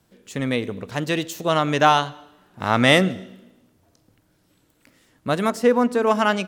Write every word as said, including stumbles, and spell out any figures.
주님의 이름으로 간절히 축원합니다. 아멘. 마지막 세 번째로 하나님께